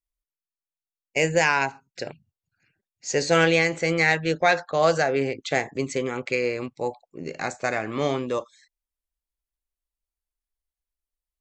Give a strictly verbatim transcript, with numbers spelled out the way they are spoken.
esatto. Se sono lì a insegnarvi qualcosa, vi, cioè, vi insegno anche un po' a stare al mondo.